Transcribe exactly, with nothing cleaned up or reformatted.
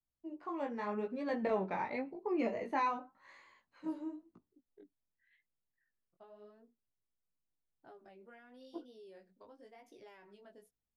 Không lần nào được như lần đầu cả, em cũng không hiểu tại sao. ờ, ờ, Bánh brownie thì có một thời gian chị làm nhưng mà thật